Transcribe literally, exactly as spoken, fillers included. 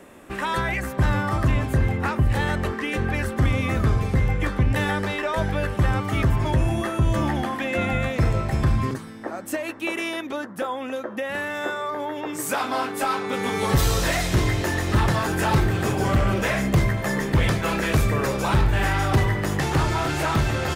Take it in, but don't look down. 'Cause I'm on top of the world, eh? I'm on top of the world, eh? Been waiting on this for a while now.